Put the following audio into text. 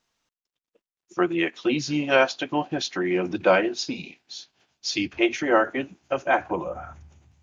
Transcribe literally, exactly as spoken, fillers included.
For the ecclesiastical history of the diocese, see Patriarchate of Aquila.